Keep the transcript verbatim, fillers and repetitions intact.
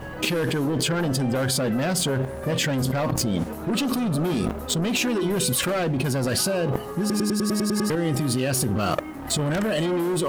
character will turn into the Darkside Master that trains Palpatine, which includes me. So make sure that you're subscribed because, as I said, this is very enthusiastic about. So whenever any news